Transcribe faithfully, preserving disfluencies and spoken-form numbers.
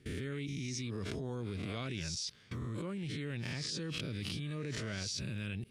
very easy rapport with the audience. We're going to hear an excerpt of the keynote address and then an